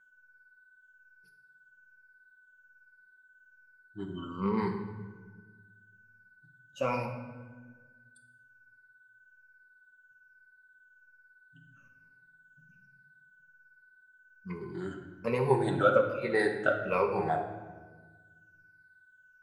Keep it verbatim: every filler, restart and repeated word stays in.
อืมใช่อืมอันนี้ผมเห็นด้วยกับพี่เลยแต่แล้วผมอะ